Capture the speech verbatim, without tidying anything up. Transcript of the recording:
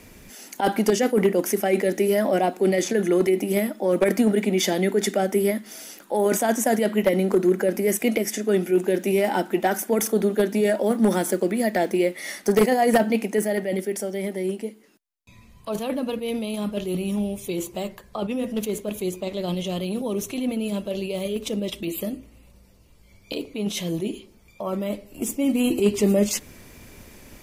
आपकी त्वचा को डिटॉक्सिफाई करती है और आपको नेचुरल ग्लो देती है और बढ़ती उम्र की निशानियों को छिपाती है और साथ ही साथ ही आपकी टैनिंग को दूर करती है, स्किन टेक्सचर को इंप्रूव करती है, आपके डार्क स्पॉट्स को दूर करती है और मुहासे को भी हटाती है। तो देखा गाइस आपने कितने सारे बेनिफिट्स होते हैं दही के। और थर्ड नंबर पे मैं यहाँ पर ले रही हूँ फेस पैक। अभी मैं अपने फेस पर फेस पैक लगाने जा रही हूँ और उसके लिए मैंने यहाँ पर लिया है एक चम्मच बेसन, एक पिंच हल्दी और मैं इसमें भी एक चम्मच